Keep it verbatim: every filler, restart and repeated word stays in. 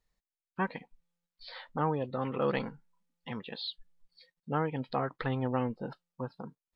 Okay, now we are done loading images. Now we can start playing around with them.